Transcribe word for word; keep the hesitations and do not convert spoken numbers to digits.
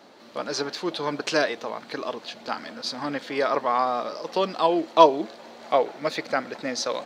طبعا اذا بتفوتوا هون بتلاقي طبعا كل ارض شو بتعمل، بس هون فيها أربعة طن او او او ما فيك تعمل اثنين سوا.